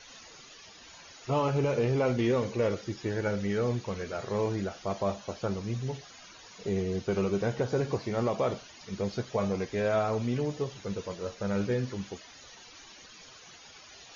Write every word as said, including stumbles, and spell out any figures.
No, es el, es el almidón, claro, sí, sí, es el almidón con el arroz y las papas pasan lo mismo, eh, pero lo que tenés que hacer es cocinarlo aparte. Entonces cuando le queda un minuto, suponte cuando ya están al dente, un poco